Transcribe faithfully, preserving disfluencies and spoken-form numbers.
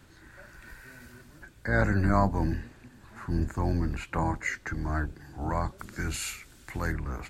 Add an album from Thoman Stauch to my Rock This playlist.